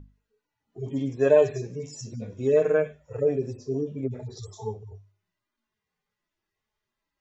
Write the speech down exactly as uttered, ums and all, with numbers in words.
utilizzerà i servizi che A D R rende disponibili a questo scopo.